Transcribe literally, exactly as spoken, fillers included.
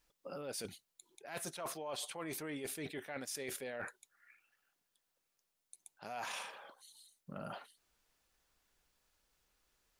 Well, listen, that's a tough loss. twenty-three, you think you're kind of safe there. Uh, uh,